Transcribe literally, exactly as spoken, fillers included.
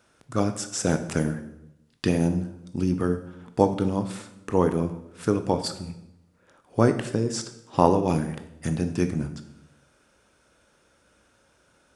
Gotz sat there. Dan, Lieber, Bogdanov, Broido, Filipovsky, white-faced, hollow-eyed, and indignant.